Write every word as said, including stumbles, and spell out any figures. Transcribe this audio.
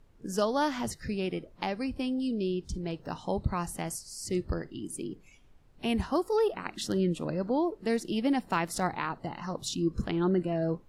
Zola has created everything you need to make the whole process super easy and hopefully actually enjoyable. There's even a five-star app that helps you plan on the go